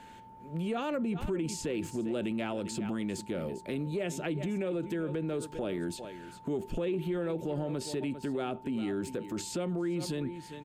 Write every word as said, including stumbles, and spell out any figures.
you ought to be pretty safe with letting Alex Abrines go. And yes, I do know that there have been those players who have played here in Oklahoma City throughout the years that for some reason